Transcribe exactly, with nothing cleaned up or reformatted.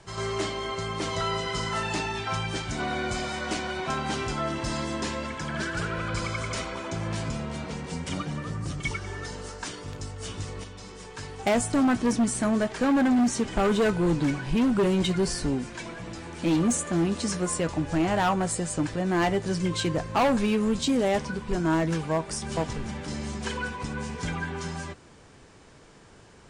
Esta é uma transmissão da Câmara Municipal de Agudo, Rio Grande do Sul. Em instantes você acompanhará uma sessão plenária transmitida ao vivo direto do plenário Vox Populi.